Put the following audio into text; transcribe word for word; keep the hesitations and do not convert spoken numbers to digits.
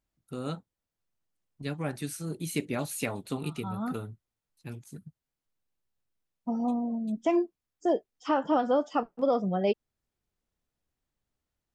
歌，要不然就是一些比较小众一点的啊，歌，这样子。哦，这样这他他们说差不多什么类